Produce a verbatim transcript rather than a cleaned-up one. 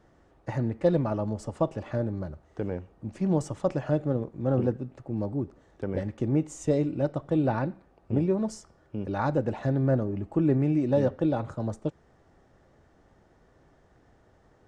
احنا بنتكلم على مواصفات للحيوان المنوي. تمام. في مواصفات للحيوان المنوي لازم تكون موجوده. تمام. يعني كميه السائل لا تقل عن ملي ونص. م. العدد الحيوان المنوي لكل ملي لا يقل عن خمستاشر